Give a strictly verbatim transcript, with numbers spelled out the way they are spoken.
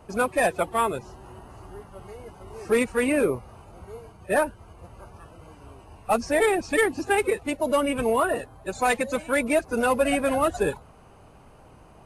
There's no catch, I promise. Free for me or for you? Free for you. For me? Yeah. I'm serious. Here, just take it. People don't even want it. It's like it's a free gift and nobody even wants it.